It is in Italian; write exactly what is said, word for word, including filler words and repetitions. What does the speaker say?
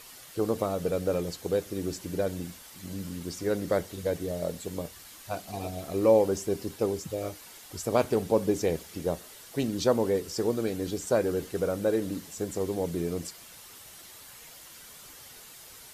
che uno fa per andare alla scoperta di questi grandi, di questi grandi parchi legati a, insomma, a- a- all'ovest e tutta questa, questa parte un po' desertica. Quindi diciamo che secondo me è necessario perché per andare lì senza automobile non si